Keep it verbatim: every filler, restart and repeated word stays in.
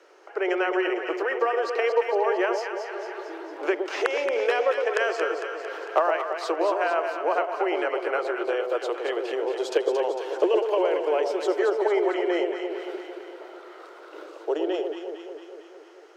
In that reading, the three brothers came before, yes? The king Nebuchadnezzar. All right, so we'll have we'll have Queen Nebuchadnezzar today, if that's okay with you. We'll just take a little a little poetic license. So if you're a queen, what do you need? What do you need?